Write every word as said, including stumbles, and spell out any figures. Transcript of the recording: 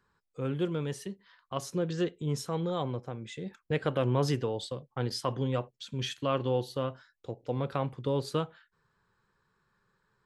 öldürmemesi aslında bize insanlığı anlatan bir şey. Ne kadar Nazi de olsa, hani sabun yapmışlar da olsa, toplama kampı da olsa